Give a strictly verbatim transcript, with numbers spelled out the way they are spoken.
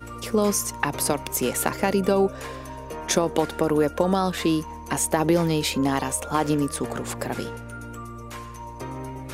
rýchlosť absorpcie sacharidov, čo podporuje pomalší a stabilnejší nárast hladiny cukru v krvi.